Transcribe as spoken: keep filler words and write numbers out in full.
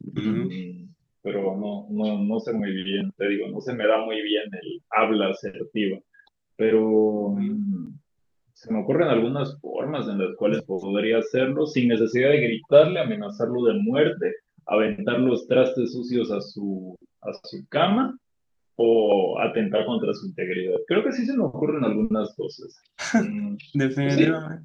Mm, pero no, no, no sé muy bien, te digo, no se me da muy bien el habla asertiva, pero mm, se me ocurren algunas formas en las cuales podría hacerlo sin necesidad de gritarle, amenazarlo de muerte, aventar los trastes sucios a su, a su cama o atentar contra su integridad. Creo que sí se me ocurren algunas cosas. Mm, pues sí, Definitivamente.